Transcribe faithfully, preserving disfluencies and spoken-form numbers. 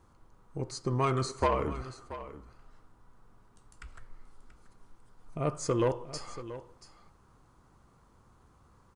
What's the minus five? Minus five. That's a lot. That's a lot.